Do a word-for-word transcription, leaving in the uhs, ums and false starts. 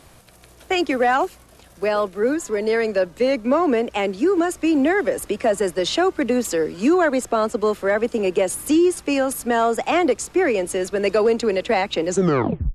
Thank you, Ralph. Well, Bruce, we're nearing the big moment, and you must be nervous because as the show producer, you are responsible for everything a guest sees, feels, smells, and experiences when they go into an attraction, isn't it?